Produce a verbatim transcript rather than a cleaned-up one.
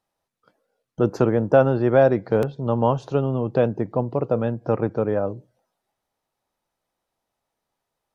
Les sargantanes ibèriques no mostren un autèntic comportament territorial.